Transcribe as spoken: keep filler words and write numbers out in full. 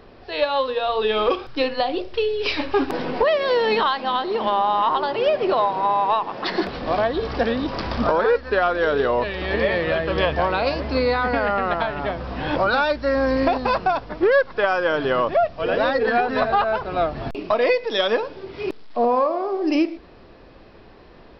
Say ollie ollie. You lady. Well, yeah, yeah, yeah. Already, yeah. Already. Already, yeah, yeah, yeah. Already, yeah. Already. Yeah, yeah, yeah. Already, yeah. Already, yeah. Oh, lit.